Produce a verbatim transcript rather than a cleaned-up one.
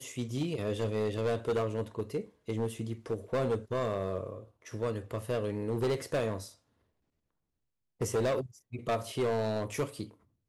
suis dit, euh, j'avais j'avais un peu d'argent de côté et je me suis dit pourquoi ne pas, euh, tu vois, ne pas faire une nouvelle expérience. Et c'est là où je suis parti en Turquie.